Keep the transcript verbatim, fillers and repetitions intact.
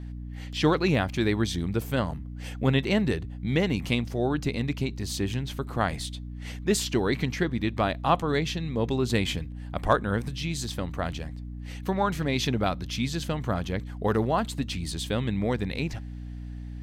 Shortly after, they resumed the film. When it ended, many came forward to indicate decisions for Christ. This story contributed by Operation Mobilization, a partner of the Jesus Film Project. For more information about the Jesus Film Project or to watch the Jesus Film in more than eight